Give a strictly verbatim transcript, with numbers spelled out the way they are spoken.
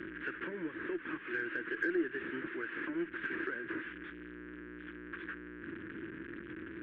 The poem was so popular that the early editions were sewn to shreds.